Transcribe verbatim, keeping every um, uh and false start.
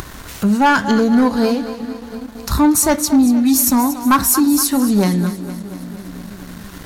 vingt Les Norées, trente-sept mille huit cents Marcilly-sur-Vienne.